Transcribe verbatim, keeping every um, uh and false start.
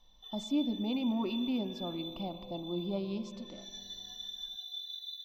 I see that many more Indians are in camp than were here yesterday.